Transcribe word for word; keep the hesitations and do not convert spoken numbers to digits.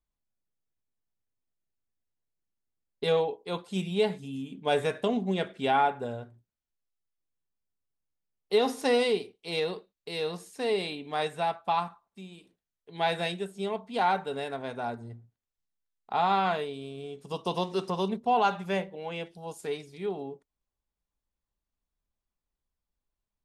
Eu, eu queria rir, mas é tão ruim a piada. Eu sei, eu, eu sei, mas a parte. Mas ainda assim é uma piada, né, na verdade. Ai, tô, tô, tô, tô, tô todo empolado de vergonha por vocês, viu?